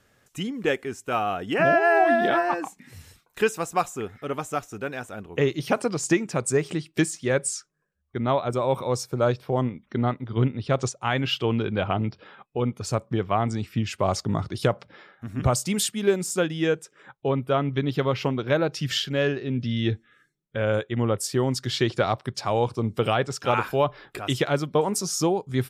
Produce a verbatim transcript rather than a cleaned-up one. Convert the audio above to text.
Steam Deck ist da. Yes! Oh, ja. Chris, was machst du? Oder was sagst du? Dein Ersteindruck. Ey, ich hatte das Ding tatsächlich bis jetzt, genau, also auch aus vielleicht vorhin genannten Gründen, ich hatte es eine Stunde in der Hand und das hat mir wahnsinnig viel Spaß gemacht. Ich habe mhm. ein paar Steam-Spiele installiert und dann bin ich aber schon relativ schnell in die Äh, Emulationsgeschichte abgetaucht und bereite es gerade vor. Krass. Ich, also bei uns ist so, wir